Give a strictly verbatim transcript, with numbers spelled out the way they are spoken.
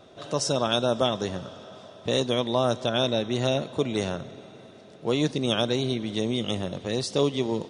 يقتصر على بعضها فيدعو الله تعالى بها كلها ويثني عليه بجميعها، فيستوجب